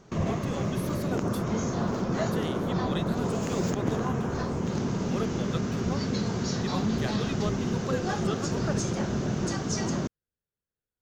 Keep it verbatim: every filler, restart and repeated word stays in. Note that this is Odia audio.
ମୋତେ ଅବିଶ୍ୱାସ ଲାଗୁଛି ଯେ ଏହି ପରିଧାନଯୋଗ୍ୟ ଉପକରଣଟି ମୋର ପଦକ୍ଷେପ ଏବଂ କ୍ୟାଲୋରି ବର୍ନିଂ ଉପରେ ନଜର ରଖିପାରେ।